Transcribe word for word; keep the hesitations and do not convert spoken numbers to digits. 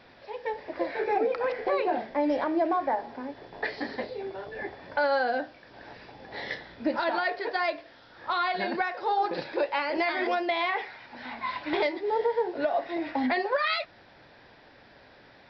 Take her. Okay. Where are you going to take her? Amy, I'm your mother, okay? Your mother? Uh, Good I'd like to thank Island Records and everyone there. And a lot of people. And right!